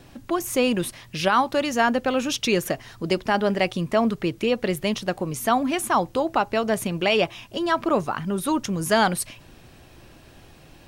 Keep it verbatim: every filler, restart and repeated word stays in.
Poceiros, já autorizada pela Justiça. O deputado André Quintão, do P T, presidente da comissão, ressaltou o papel da Assembleia em aprovar, nos últimos anos,